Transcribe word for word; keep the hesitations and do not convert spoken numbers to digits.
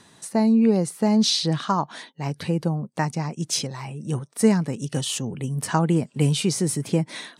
三月三十号来推动大家一起来有这样的一个属灵操练，连续四十天。